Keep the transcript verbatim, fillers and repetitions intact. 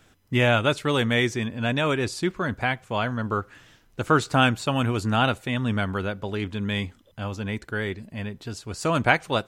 Yeah, that's really amazing. And I know it is super impactful. I remember the first time someone who was not a family member that believed in me, I was in eighth grade, and it just was so impactful. That